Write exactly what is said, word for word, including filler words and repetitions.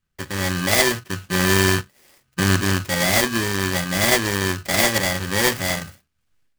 animales, pues, caballos, ganado, cabras, ovejas.